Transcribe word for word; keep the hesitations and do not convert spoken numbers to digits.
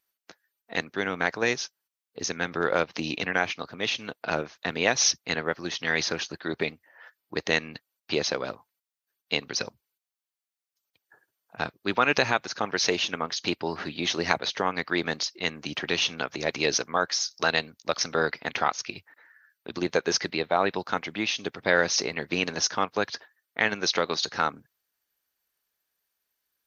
And Bruno Magalhaes is a member of the International Commission of M E S in a revolutionary socialist grouping within P S O L in Brazil. Uh, we wanted to have this conversation amongst people who usually have a strong agreement in the tradition of the ideas of Marx, Lenin, Luxemburg, and Trotsky. We believe that this could be a valuable contribution to prepare us to intervene in this conflict and in the struggles to come.